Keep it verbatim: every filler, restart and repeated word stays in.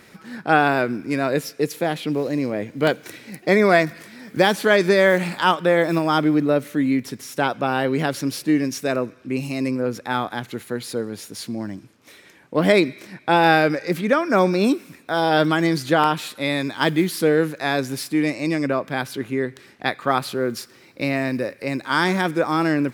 Um, you know, it's it's fashionable anyway. But anyway, that's right there, out there in the lobby. We'd love for you to stop by. We have some students that'll be handing those out after first service this morning. Well, hey, um, if you don't know me, uh, my name's Josh, and I do serve as the student and young adult pastor here at Crossroads. And and I have the honor and the